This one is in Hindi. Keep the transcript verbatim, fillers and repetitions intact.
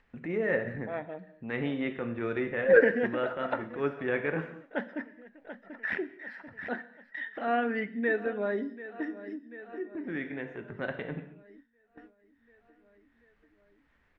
बोलती है हाँ हाँ नहीं ये कमजोरी है, सुबह शाम ग्लूकोज पिया करो। हाँ वीकनेस है भाई, वीकनेस है तुम्हारे।